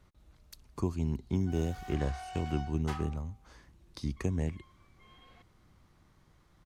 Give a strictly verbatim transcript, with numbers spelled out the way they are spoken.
Corinne Imbert est la sœur de Bruno Belin qui, comme elle,